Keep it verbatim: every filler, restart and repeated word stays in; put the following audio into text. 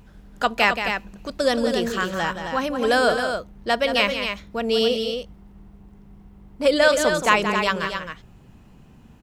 กับแกบกูเตือนมึงกี่ครั้งแล้วว่าให้มึงเลิกแล้วเป็นไงวันนี้ได้เลิกสมใจมึงยังอ่ะ